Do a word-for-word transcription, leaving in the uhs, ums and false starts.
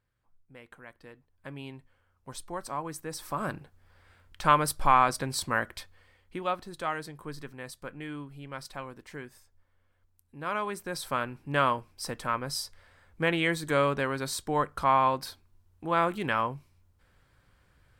May corrected. I mean, were sports always this fun? Thomas paused and smirked. He loved his daughter's inquisitiveness, but knew he must tell her the truth. Not always this fun, no, said Thomas. Many years ago there was a sport called, well, you know.